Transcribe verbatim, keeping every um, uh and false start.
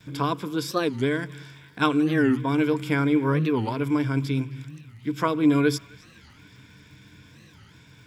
Top of the slide there, out in here in Bonneville County, where I do a lot of my hunting, you probably noticed